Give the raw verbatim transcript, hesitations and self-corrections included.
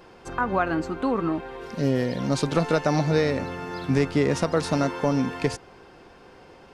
aguardan su turno. Eh, nosotros tratamos de, de que esa persona con que